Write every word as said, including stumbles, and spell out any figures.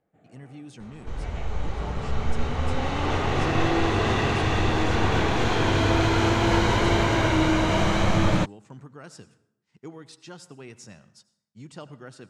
Interviews or news. From Progressive. It works just the way it sounds. You tell Progressive